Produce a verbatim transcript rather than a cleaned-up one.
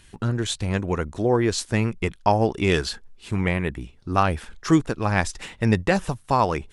understand what a glorious thing it all is. Humanity, life, truth at last, and the death of folly.